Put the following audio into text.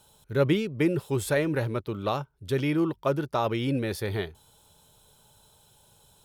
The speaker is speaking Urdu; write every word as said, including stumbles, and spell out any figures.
ربیع بن خُثَیمؒ جلیل القدر تابعین میں سے ہیں۔